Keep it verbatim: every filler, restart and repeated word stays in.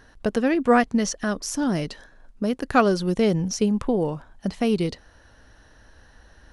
but the very brightness outside made the colours within seem poor and faded.